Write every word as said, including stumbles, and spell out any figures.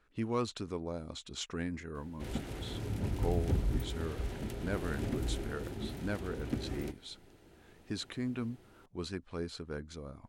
He was to the last a stranger amongst us, cold, reserved, never in good spirits, never at his ease. His kingdom was a place of exile,